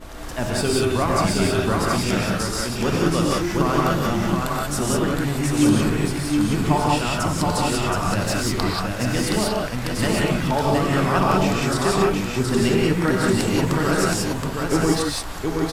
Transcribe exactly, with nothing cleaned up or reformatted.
Episode is brought to you by Breast Insurance. Whether you love true crime, celebrity news, you call the shots on Salty Shots, that's who. And guess what? Now you call the name of our insurance with the name of Breast Insurance. It works. It works.